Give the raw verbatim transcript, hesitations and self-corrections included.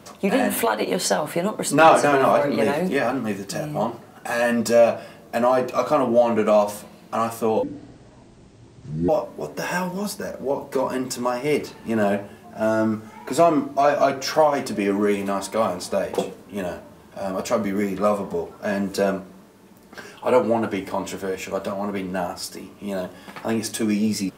You didn't and flood it yourself. You're not responsible. No, no, no. I didn't leave, you know? Yeah, I didn't leave the tap mm. on, and uh, and I I kind of wandered off, and I thought, what what the hell was that? What got into my head? You know, because um, I'm I, I try to be a really nice guy on stage. You know, um, I try to be really lovable, and um, I don't want to be controversial. I don't want to be nasty. You know, I think it's too easy.